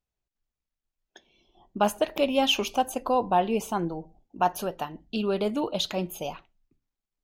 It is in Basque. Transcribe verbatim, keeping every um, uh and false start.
Bazterkeria sustatzeko balio izan du, batzuetan, hiru eredu eskaintzea.